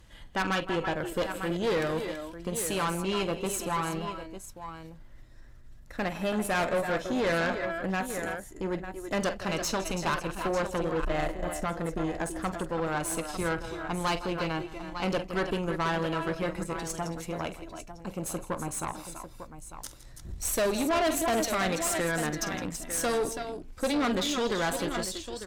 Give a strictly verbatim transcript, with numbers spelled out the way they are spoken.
that might be a better fit for you. You can see on me that this one kind of hangs out over here, and that's, it would end up kind of tilting back and forth a little bit. That's not going to be as comfortable or as secure. I'm likely going to end up gripping the violin over here because it just doesn't feel like I can support myself. So you want to spend time experimenting. So putting on the shoulder rest is just